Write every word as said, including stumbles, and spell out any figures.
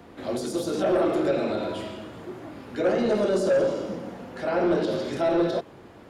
አሁን ጽጽፍ ተሰራ ተከራናላችሁ ግራኝ ለሆነ ሰው ክራር መጫወት ጊታር መጫወት